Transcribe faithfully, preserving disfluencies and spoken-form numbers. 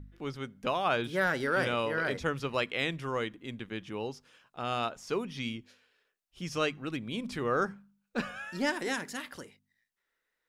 was with Dodge. Yeah, you're right. You know, you're right. In terms of like android individuals, uh, Soji, he's like really mean to her. yeah, yeah, exactly.